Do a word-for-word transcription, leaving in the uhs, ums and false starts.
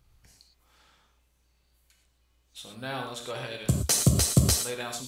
So now let's go ahead and lay down some